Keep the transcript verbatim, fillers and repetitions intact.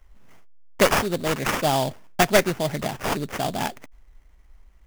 that she would later sell, like right before her death, she would sell that.